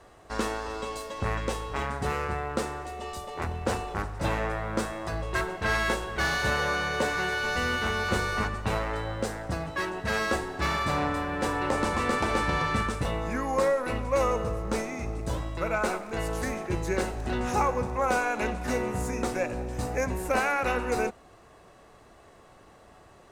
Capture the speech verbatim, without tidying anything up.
Inside I really